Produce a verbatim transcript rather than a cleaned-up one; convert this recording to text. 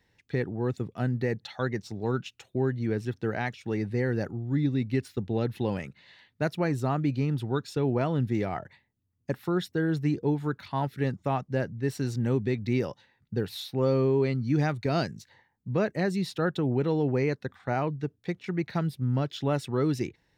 pit worth of undead targets lurch toward you as if they're actually there. That really gets the blood flowing. That's why zombie games work so well in V R. At first, there's the overconfident thought that this is no big deal. They're slow and you have guns. But as you start to whittle away at the crowd, the picture becomes much less rosy.